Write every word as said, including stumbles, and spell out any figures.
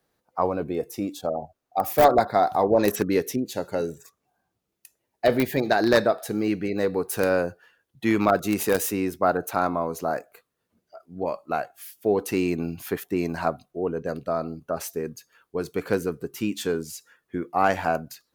I want to be a teacher. I felt like I, I wanted to be a teacher because everything that led up to me being able to do my G C S Es by the time I was like, what, like fourteen, fifteen, have all of them done, dusted, was because of the teachers who I had